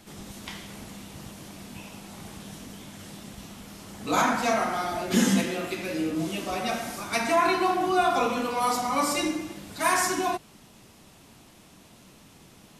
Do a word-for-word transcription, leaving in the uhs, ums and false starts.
Belajar sama ini senior kita, ilmunya banyak. Ajarin dong gua, kalau dia udah malas-malesin, kasih dong.